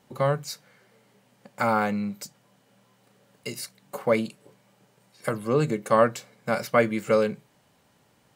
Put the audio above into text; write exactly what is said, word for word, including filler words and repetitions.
cards, and it's quite a really good card. That's why we've really